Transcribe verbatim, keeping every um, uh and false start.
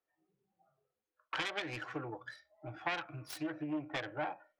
قريب ad yekfu lweqt, nfaṛeq nettemma-ten-in terbaɛt.